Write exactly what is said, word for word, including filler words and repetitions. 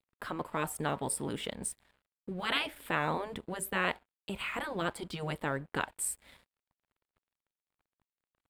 come across novel solutions. What I found was that it had a lot to do with our guts.